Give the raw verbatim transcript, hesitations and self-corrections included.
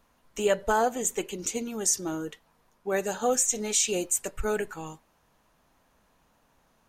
The above is the continuous mode, where the host initiates the protocol.